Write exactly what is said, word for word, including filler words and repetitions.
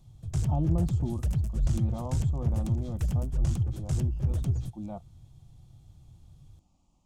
Al-Mansur se consideraba un soberano universal con autoridad religiosa y secular.